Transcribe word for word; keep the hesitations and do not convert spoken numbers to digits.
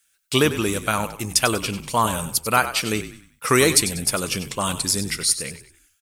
glibly about intelligent clients, but actually creating an intelligent client is interesting.